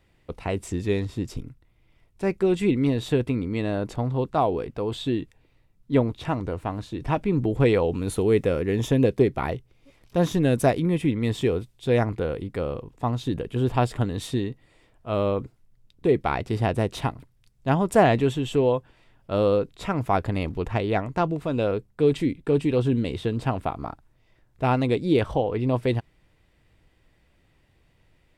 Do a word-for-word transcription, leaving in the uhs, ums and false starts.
台词这件事情，在歌剧里面的设定里面呢，从头到尾都是用唱的方式，它并不会有我们所谓的人声的对白。但是呢，在音乐剧里面是有这样的一个方式的，就是它可能是呃对白，接下来再唱，然后再来就是说，呃，唱法可能也不太一样。大部分的歌剧，歌剧都是美声唱法嘛，大家那个夜后一定都非常。